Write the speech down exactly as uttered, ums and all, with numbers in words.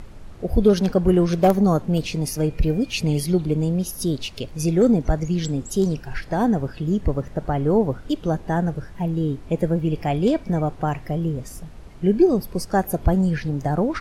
У художника были уже давно отмечены свои привычные излюбленные местечки – зеленые подвижные тени каштановых, липовых, тополевых и платановых аллей этого великолепного парка леса. Любил он спускаться по нижним дорожкам